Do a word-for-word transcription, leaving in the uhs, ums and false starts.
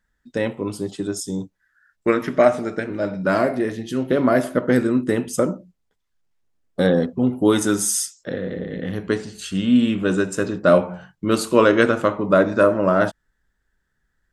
Tempo no sentido assim, quando a gente passa uma determinada idade, a gente não quer mais ficar perdendo tempo, sabe? É, com coisas é, repetitivas, etc e tal. Meus colegas da faculdade estavam lá